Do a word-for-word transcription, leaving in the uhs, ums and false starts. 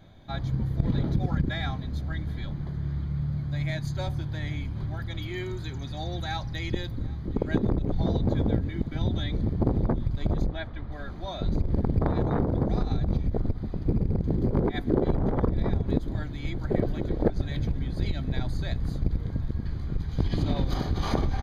Before they tore it down in Springfield. They had stuff that they weren't going to use. It was old, outdated. Rather than haul it to their new building, they just left it where it was. That old garage, after being torn down, is where the Abraham Lincoln Presidential Museum now sits. So